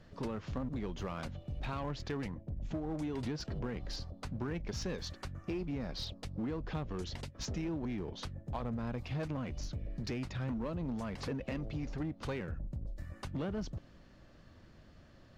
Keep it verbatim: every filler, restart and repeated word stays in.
front-wheel drive, power steering, four-wheel disc brakes, brake assist, A B S, wheel covers, steel wheels, automatic headlights, daytime running lights and M P three player. Let us